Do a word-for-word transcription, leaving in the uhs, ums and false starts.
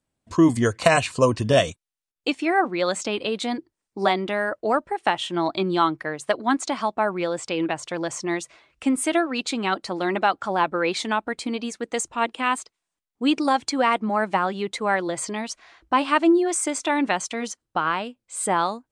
Improve your cash flow today. If you're a real estate agent, lender, or professional in Yonkers that wants to help our real estate investor listeners, consider reaching out to learn about collaboration opportunities with this podcast. We'd love to add more value to our listeners by having you assist our investors buy, sell,